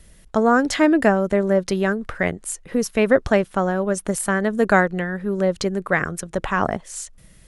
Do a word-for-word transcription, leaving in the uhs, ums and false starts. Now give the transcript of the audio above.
A long time ago there lived a young prince whose favorite playfellow was the son of the gardener who lived in the grounds of the palace.